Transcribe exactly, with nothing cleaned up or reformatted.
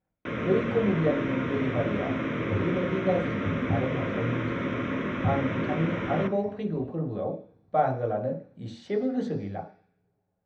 Muri kemudian बेबादिया ओरैबायदि गाज्रि आरो नंखायमोन दि आं बिथांनि आरोबाव फैगौ फोरबोआव बाहागो लानो इसेबो गोसो गैला।